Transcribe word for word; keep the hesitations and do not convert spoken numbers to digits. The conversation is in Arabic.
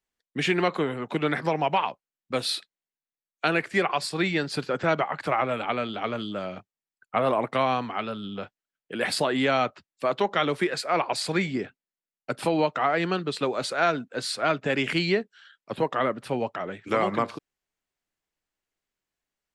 مش إني ما كنا نحضر مع بعض، بس أنا كتير عصريًا صرت أتابع أكتر على ال على ال على ال على الأرقام، على ال الإحصائيات، فأتوقع لو في أسئلة عصرية أتفوق على أيمن، بس لو أسئال أسئال تاريخية أتوقع لأ بتفوق عليه. لا ما